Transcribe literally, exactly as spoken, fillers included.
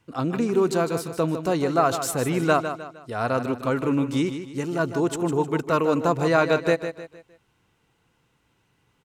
ಅಂಗ್ಡಿ ಇರೋ ಜಾಗ ಸುತ್ತಮುತ್ತ ಎಲ್ಲ ಅಷ್ಟ್ ಸರಿ ಇಲ್ಲ. ಯಾರಾದ್ರೂ ಕಳ್ರು ನುಗ್ಗಿ ಎಲ್ಲ ದೋಚ್ಕೊಂಡ್ ಹೋಗ್ಬಿಡ್ತಾರೋ ಅಂತ ಭಯ ಆಗತ್ತೆ.